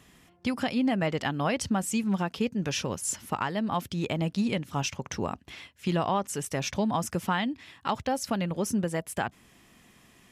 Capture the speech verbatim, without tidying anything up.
Die Ukraine meldet erneut massiven Raketenbeschuss, vor allem auf die Energieinfrastruktur. Vielerorts ist der Strom ausgefallen, auch das von den Russen besetzte